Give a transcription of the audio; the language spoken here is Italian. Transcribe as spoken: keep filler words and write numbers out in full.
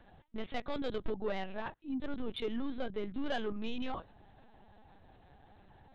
Nel secondo dopoguerra introduce l'uso del duralluminio